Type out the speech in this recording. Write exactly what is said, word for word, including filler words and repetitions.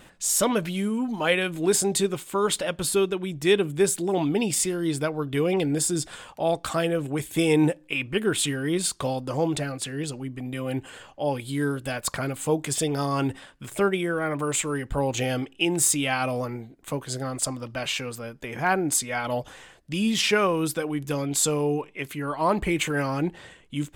Some of you might have listened to the first episode that we did of this little mini series that we're doing, and this is all kind of within a bigger series called the Hometown series that we've been doing all year that's kind of focusing on the thirty-year anniversary of Pearl Jam in Seattle and focusing on some of the best shows that they've had in Seattle. These shows that we've done, so if you're on Patreon, you've